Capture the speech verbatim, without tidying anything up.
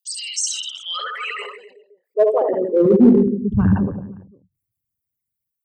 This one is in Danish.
Så rådvilde. Hvorfor er det rådvilde, du peger på?